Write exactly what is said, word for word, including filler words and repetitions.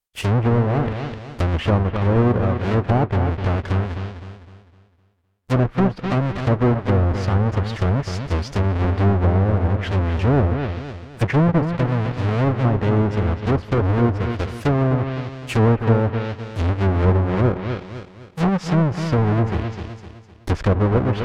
Change your life by Michelle McLeod of air popping dot com. When I first uncovered the science of stress, those things we do well and actually enjoy, I dreamed of spending more of my days in a blissful moods of fulfilling, joyful, and rewarding work. It all seems so easy. Discover what you're